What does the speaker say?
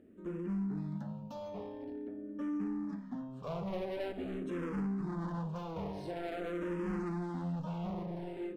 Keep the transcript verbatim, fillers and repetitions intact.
All I need you.